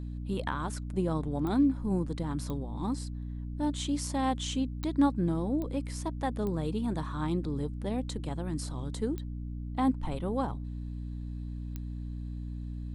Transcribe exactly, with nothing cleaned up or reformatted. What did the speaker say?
He asked the old woman who the damsel was, but she said she did not know, except that the lady and the hind lived there together in solitude, and paid her well.